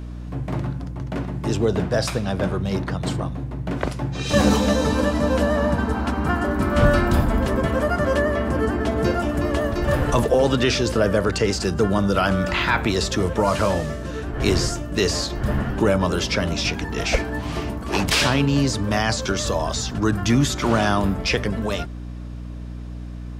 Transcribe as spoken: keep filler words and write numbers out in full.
is where the best thing I've ever made comes from. Of all the dishes that I've ever tasted, the one that I'm happiest to have brought home is this grandmother's Chinese chicken dish. A Chinese master sauce reduced around chicken wing.